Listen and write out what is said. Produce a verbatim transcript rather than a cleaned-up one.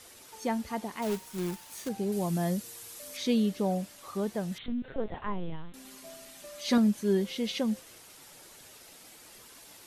将他的爱子赐给我们，是一种何等深刻的爱呀！圣子是圣